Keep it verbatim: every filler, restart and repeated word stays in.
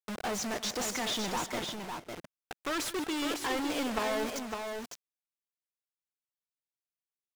as much discussion about this. First would be uninvolved